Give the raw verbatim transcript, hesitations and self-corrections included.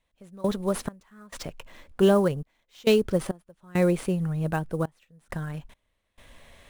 His motive was fantastic, glowing, shapeless as the fiery scenery about the western sky.